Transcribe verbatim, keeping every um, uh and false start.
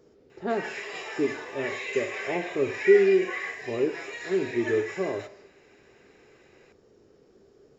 Tasked at the offer free voice and video calls.